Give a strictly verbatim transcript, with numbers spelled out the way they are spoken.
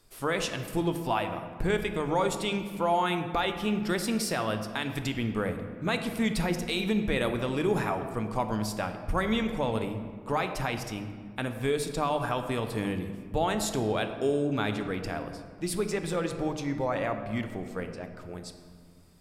Fresh and full of flavour. Perfect for roasting, frying, baking, dressing salads and for dipping bread. Make your food taste even better with a little help from Cobram Estate. Premium quality, great tasting and a versatile, healthy alternative. Buy in store at all major retailers. This week's episode is brought to you by our beautiful friends at Coins.